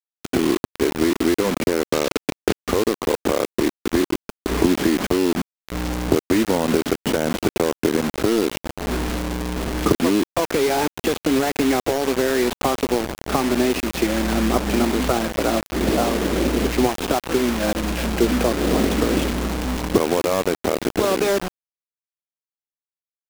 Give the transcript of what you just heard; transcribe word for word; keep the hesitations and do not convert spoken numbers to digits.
we, we don't care about the protocol part. We, we, we see through. What we want is a chance to talk to him first. Could you? Okay, I've just been racking up all the various possible combinations here, and I'm up to number five, but I'll, I'll, if you want to stop doing that and do talk to one first. Well, what are they possible? Well, they're